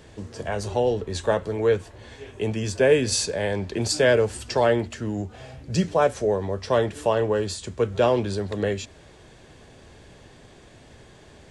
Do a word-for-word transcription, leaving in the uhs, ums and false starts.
as a whole is grappling with in these days. And instead of trying to deplatform or trying to find ways to put down disinformation,